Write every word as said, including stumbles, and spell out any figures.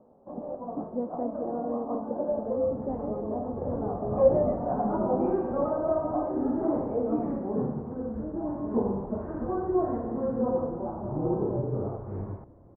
yasabye abayobozi b'utugari kuganira n'abaturage